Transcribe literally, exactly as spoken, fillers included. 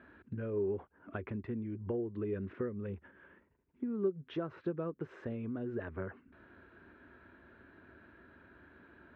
"No," I continued boldly and firmly. "You look just about the same as ever."